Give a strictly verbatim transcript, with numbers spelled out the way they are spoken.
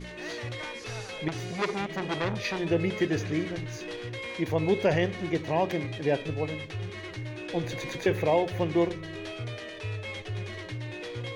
Mit dir beten die Menschen in der Mitte des Lebens, die von Mutterhänden getragen werden wollen. Und zur Frau von Lourdes,